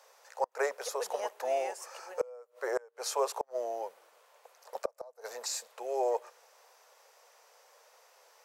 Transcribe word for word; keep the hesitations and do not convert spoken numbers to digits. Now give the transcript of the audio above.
Encontrei pessoas como tu, isso, uh, pessoas como o Tatá, que a gente citou,